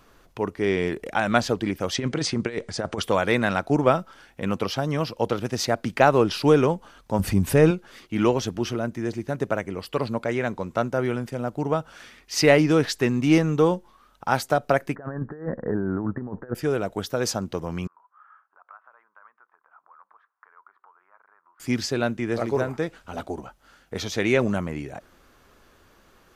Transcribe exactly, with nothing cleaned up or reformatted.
porque además se ha utilizado siempre, siempre se ha puesto arena en la curva en otros años, otras veces se ha picado el suelo con cincel y luego se puso el antideslizante para que los toros no cayeran con tanta violencia en la curva. Se ha ido extendiendo hasta prácticamente el último tercio de la Cuesta de Santo Domingo. La plaza del Ayuntamiento, etcétera. Bueno, pues creo que podría reducirse el antideslizante a la curva. Eso sería una medida.